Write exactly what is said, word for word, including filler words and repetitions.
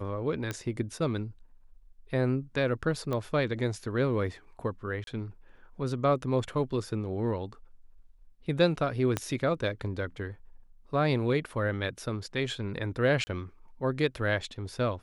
a witness he could summon, and that a personal fight against the railway corporation was about the most hopeless in the world. He then thought he would seek out that conductor, lie in wait for him at some station and thrash him, or get thrashed himself.